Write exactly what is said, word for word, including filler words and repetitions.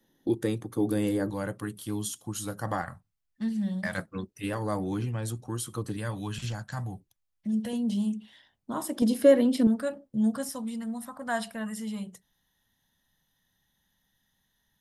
o tempo que eu ganhei agora porque os cursos acabaram. Uhum. Era pra eu ter aula hoje, mas o curso que eu teria hoje já acabou. Entendi. Nossa, que diferente. Eu nunca, nunca soube de nenhuma faculdade que era desse jeito.